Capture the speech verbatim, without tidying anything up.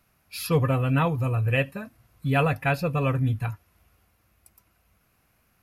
Sobre la nau de la dreta hi ha la casa de l'ermità.